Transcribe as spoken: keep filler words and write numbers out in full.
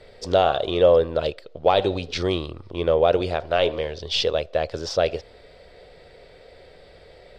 It's not, you know, and like, why do we dream? You know, why do we have nightmares and shit like that? Because it's like,